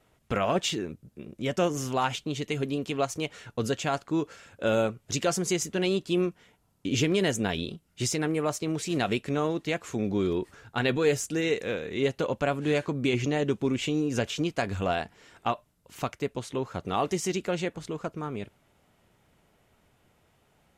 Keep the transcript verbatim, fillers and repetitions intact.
Proč? Je to zvláštní, že ty hodinky vlastně od začátku, uh, říkal jsem si, jestli to není tím, že mě neznají, že si na mě vlastně musí navyknout, jak funguju, anebo jestli uh, je to opravdu jako běžné doporučení, začni takhle a fakt je poslouchat. No ale ty si říkal, že je poslouchat má mír.